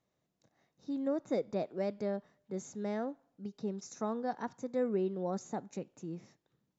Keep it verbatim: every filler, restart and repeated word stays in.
he noted that whether the smell became stronger after the rain was subjective